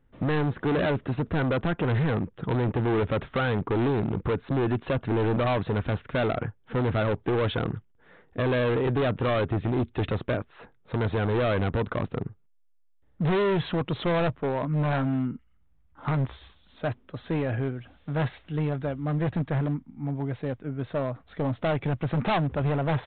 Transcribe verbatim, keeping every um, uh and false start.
Men skulle elfte september-attacken ha hänt om det inte vore för att Frank och Lynn på ett smidigt sätt ville runda av sina festkvällar för ungefär åttio år sedan? Eller är det att dra det till sin yttersta spets, som jag så gärna gör i den här podcasten? Det är ju svårt att svara på, men hans sätt att se hur väst levde, man vet inte heller om man vågar säga att U S A ska vara en stark representant av hela väst.